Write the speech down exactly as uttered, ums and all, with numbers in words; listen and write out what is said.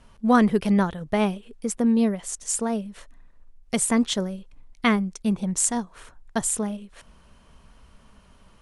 One who cannot obey is the merest slave, essentially, and in himself, a slave.